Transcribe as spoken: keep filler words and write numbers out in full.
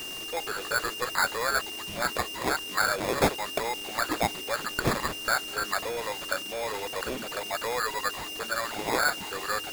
utilizar a toda la comunidad familiar maravilloso con todo, con más de veinticuatro especialistas, dermatólogos, oftalmólogos, traumatólogos, que nos encuentran en la unidad, logró